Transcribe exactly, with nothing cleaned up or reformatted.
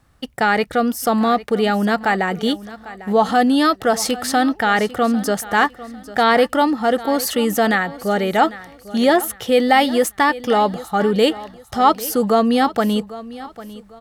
कार्यक्रमसम्म पुर्याउनका लागि वहनीय प्रशिक्षण कार्यक्रम जस्ता कार्यक्रमहरूको सृजना गरेर यस खेललाई यस्ता क्लबहरूले थप सुगम्य पनि